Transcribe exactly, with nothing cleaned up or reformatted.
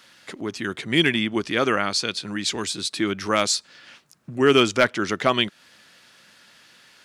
with your community, with the other assets and resources to address where those vectors are coming.